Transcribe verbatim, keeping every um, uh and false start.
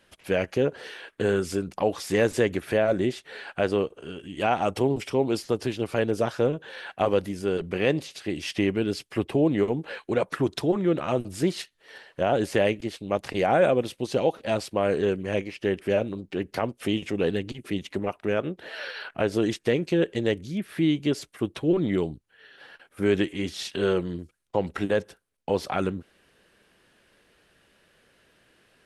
Werke äh, sind auch sehr, sehr gefährlich. Also äh, ja, Atomstrom ist natürlich eine feine Sache, aber diese Brennstäbe, das Plutonium oder Plutonium an sich, ja, ist ja eigentlich ein Material, aber das muss ja auch erstmal ähm, hergestellt werden und äh, kampffähig oder energiefähig gemacht werden. Also ich denke, energiefähiges Plutonium würde ich ähm, komplett aus allem